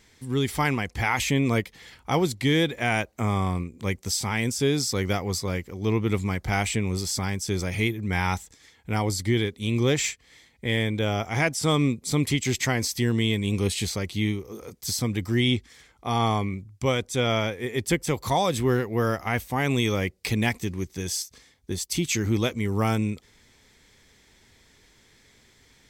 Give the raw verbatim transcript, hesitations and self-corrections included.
really find my passion. Like I was good at um, like the sciences. Like that was like a little bit of my passion was the sciences. I hated math, and I was good at English. And uh, I had some some teachers try and steer me in English, just like you, uh, to some degree. Um, but uh, it, it took till college where where I finally like connected with this this teacher who let me run